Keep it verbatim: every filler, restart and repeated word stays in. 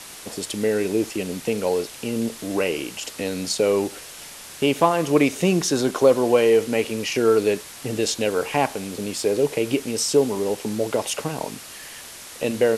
to marry Luthien, and Thingol is enraged. And so he finds what he thinks is a clever way of making sure that this never happens, and he says, okay, get me a Silmaril from Morgoth's crown. And Beren